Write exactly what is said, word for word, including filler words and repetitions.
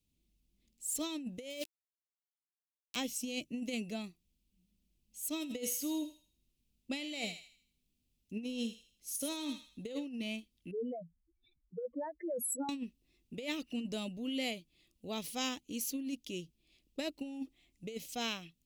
Sonbe afin ndengan sonbesu pele ni sonbeune lule betuakle som beakundan bule wafa isulike kpekun befa